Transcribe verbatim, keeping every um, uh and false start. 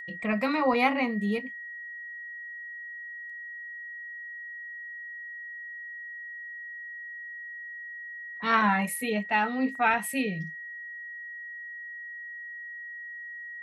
Creo que me voy a rendir. Ay, sí, estaba muy fácil.